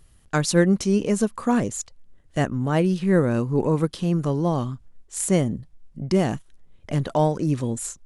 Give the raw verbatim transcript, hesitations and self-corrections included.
Our certainty is of Christ, that mighty hero who overcame the law, sin, death, and all evils.